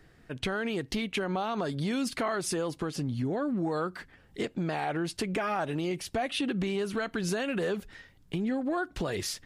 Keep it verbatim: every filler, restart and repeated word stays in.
Attorney, a teacher, a mom, a used car salesperson, your work, it matters to God, and He expects you to be His representative in your workplace.